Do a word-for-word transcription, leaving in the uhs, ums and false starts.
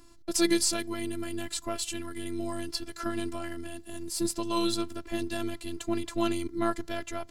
That's a good segue into my next question. We're getting more into the current environment. And since the lows of the pandemic in twenty twenty, market backdrop